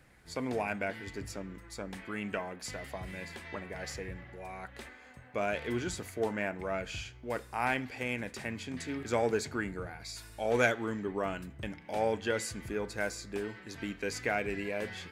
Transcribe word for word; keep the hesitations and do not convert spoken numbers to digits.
Some of the linebackers did some some green dog stuff on this when a guy stayed in the block, but it was just a four-man rush. What I'm paying attention to is all this green grass, all that room to run, and all Justin Fields has to do is beat this guy to the edge,